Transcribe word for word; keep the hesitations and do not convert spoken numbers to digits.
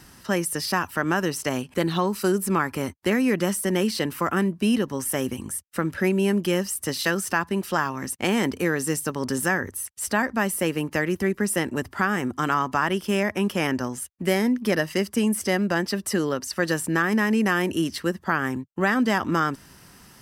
place to shop for Mother's Day than Whole Foods Market. They're your destination for unbeatable savings, from premium gifts to show-stopping flowers and irresistible desserts. Start by saving thirty-three percent with Prime on all body care and candles. Then get a fifteen-stem bunch of tulips for just nine ninety-nine each with Prime. Round out Mom's